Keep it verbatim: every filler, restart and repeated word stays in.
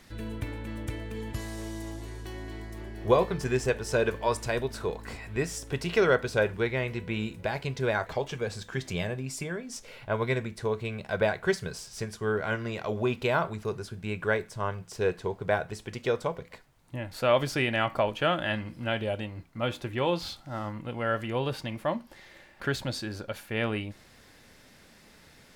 Welcome to this episode of Oz Table Talk. This particular episode, we're going to be back into our Culture versus Christianity series, and we're going to be talking about Christmas. Since we're only a week out, we thought this would be a great time to talk about this particular topic. Yeah, so obviously in our culture, and no doubt in most of yours, um, wherever you're listening from, Christmas is a fairly